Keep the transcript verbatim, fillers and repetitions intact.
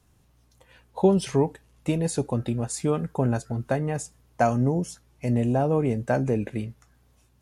Hunsrück tiene su continuación con las montañas Taunus en el lado oriental del Rin.